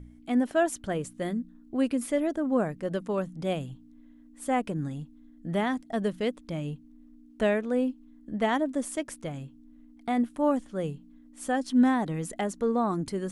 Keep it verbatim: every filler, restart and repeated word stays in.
In the first place, then, we consider the work of the fourth day. Secondly, that of the fifth day. Thirdly, that of the sixth day. And fourthly, such matters as belong to the